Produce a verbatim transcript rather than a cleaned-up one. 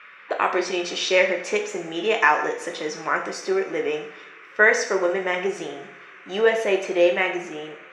the opportunity to share her tips in media outlets such as Martha Stewart Living, First for Women magazine, U S A Today magazine,